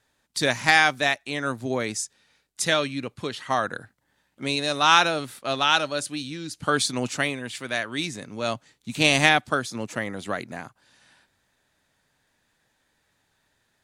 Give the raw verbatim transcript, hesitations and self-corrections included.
to have that inner voice tell you to push harder. I mean, a lot of a lot of us, we use personal trainers for that reason. Well, you can't have personal trainers right now.